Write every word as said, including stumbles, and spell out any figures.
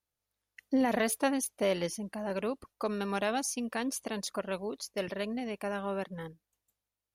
La resta d'esteles en cada grup commemorava cinc anys transcorreguts del regne de cada governant.